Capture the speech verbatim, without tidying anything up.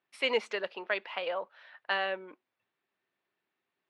sinister looking, very pale. Um,